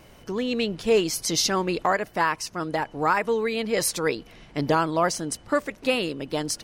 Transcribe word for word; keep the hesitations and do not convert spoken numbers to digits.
gleaming case to show me artifacts from that rivalry in history and Don Larsen's perfect game against